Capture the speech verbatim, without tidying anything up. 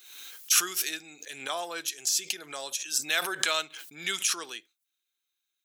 Truth in, in knowledge and seeking of knowledge is never done neutrally.